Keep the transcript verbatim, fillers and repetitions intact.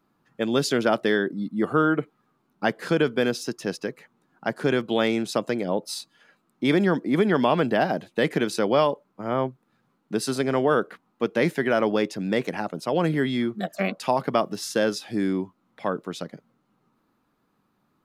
And listeners out there, you heard I could have been a statistic. I could have blamed something else. Even your even your mom and dad, they could have said, well, well this isn't going to work. But they figured out a way to make it happen. So I want to hear you That's right. talk about the says who part for a second.